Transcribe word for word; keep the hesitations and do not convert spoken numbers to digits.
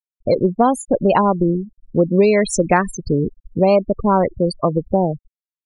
It was thus that the abbé, with rare sagacity, read the characters of the death.